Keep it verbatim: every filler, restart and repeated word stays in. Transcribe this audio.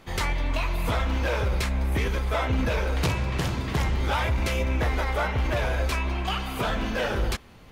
Thunder, feel the thunder. Lightning and the thunder. Thunder.